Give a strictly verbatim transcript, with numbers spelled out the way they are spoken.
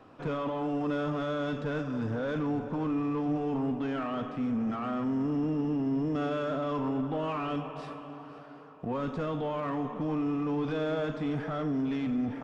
ترونها تذهل كل مرضعة عما أرضعت وتضع كل ذات حمل